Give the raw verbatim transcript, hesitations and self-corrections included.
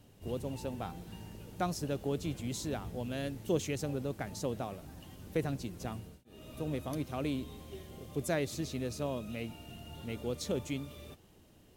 国中生吧，当时的国际局势啊，我们做学生的都感受到了，非常紧张。中美防御条例不再施行的时候，美美国撤军。